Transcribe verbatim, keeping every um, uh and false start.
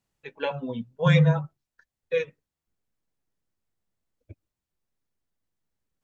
película muy buena. Eh,